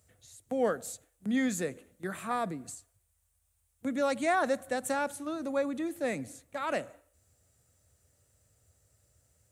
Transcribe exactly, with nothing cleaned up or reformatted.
sports, music, your hobbies. We'd be like, yeah, that's, that's absolutely the way we do things. Got it.